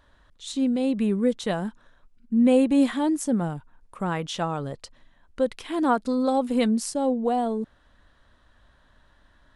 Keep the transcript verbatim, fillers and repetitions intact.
"She may be richer, may be handsomer," cried Charlotte, "but cannot love him so well."